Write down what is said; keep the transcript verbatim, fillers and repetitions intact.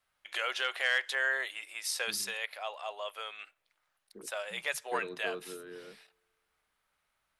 Gojo character. He, he's so mm-hmm. sick. I, I love him. So it gets more Little in depth. Gojo, yeah.